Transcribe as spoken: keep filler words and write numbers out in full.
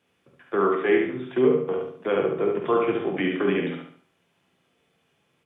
there are phases to it, but the, the, the purchase will be for the entire